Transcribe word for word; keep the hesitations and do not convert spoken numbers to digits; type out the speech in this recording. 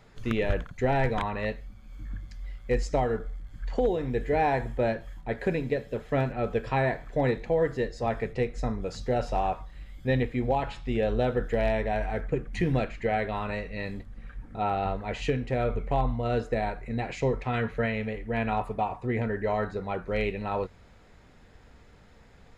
the uh, drag on it, it started pulling the drag, but I couldn't get the front of the kayak pointed towards it so I could take some of the stress off. And then if you watch the uh, lever drag, I, I put too much drag on it, and um, I shouldn't have. The problem was that in that short time frame, it ran off about three hundred yards of my braid, and I was